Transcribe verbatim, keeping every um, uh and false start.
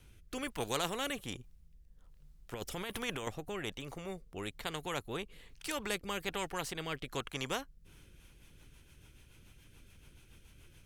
তুমি পগলা হ'লা নেকি? প্ৰথমে তুমি দৰ্শকৰ ৰেটিংসমূহ পৰীক্ষা নকৰাকৈ কিয় ব্লেক মাৰ্কেটৰ পৰা চিনেমাৰ টিকট কিনিবা?